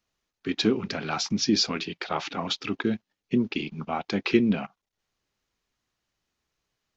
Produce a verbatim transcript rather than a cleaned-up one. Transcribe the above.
Bitte unterlassen Sie solche Kraftausdrücke in Gegenwart der Kinder.